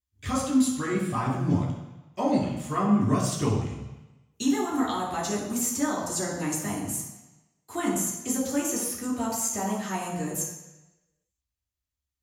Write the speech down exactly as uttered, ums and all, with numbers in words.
Custom Spray five in one. Only from Rust-Oleum. Even when we're on a budget, we still deserve nice things. Quince is a place to scoop up stunning high-end goods